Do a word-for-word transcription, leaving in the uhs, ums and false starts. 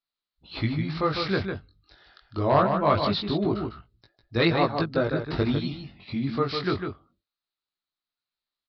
hyførsle. Garden var ikke stor. De hadde bare tre hyførsler.